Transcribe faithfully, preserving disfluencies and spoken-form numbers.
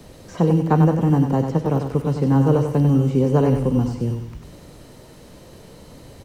Excel·lent camp d'aprenentatge per als professionals de les tecnologies de la informació.